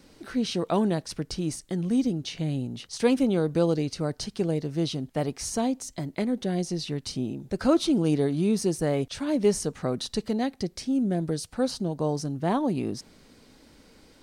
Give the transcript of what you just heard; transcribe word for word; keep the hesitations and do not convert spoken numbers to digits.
Increase your own expertise in leading change. Strengthen your ability to articulate a vision that excites and energizes your team. The coaching leader uses a try this approach to connect a team member's personal goals and values